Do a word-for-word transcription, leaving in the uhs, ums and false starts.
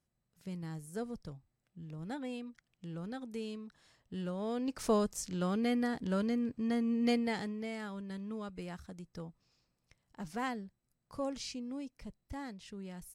ונעזוב אותו. לא נרים, לא נרדים, לא נקפוץ, לא ננע, לא ננענע או ננוע ביחד איתו. אבל כל שינוי קטן שהוא יעשה,